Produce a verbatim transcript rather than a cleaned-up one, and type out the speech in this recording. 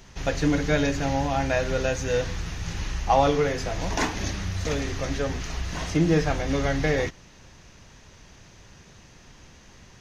పచ్చిమిరకాయలు వేసాము and as well as ఆవాలు కూడా వేసాము. సో ఇది కొంచెం సిమ్ చేసాము ఎందుకంటే